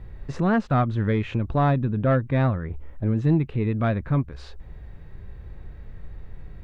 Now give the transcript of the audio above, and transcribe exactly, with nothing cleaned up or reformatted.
This last observation applied to the dark gallery, and was indicated by the compass.